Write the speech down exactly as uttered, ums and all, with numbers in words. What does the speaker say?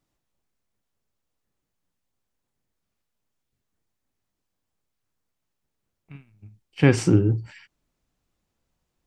确实，